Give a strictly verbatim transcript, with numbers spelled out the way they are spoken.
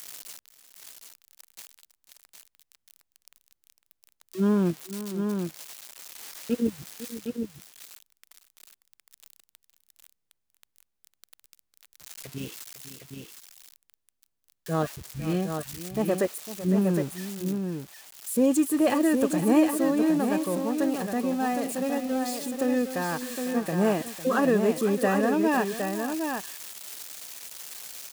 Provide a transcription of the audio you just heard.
うん、うん、うん。うん、うんうん。に、に、そうですね。なんかやっぱり、うん、うん、誠実であるとかね、そういうのがこう本当に当たり前、それが常識というか、なんかね、こうあるべきみたいなのが